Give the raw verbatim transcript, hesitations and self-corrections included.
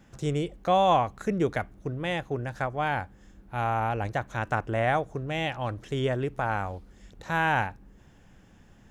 ทีนี้ก็ขึ้นอยู่กับคุณแม่คุณนะครับว่าหลังจากผ่าตัดแล้วคุณแม่อ่อนเพลียหรือเปล่าถ้า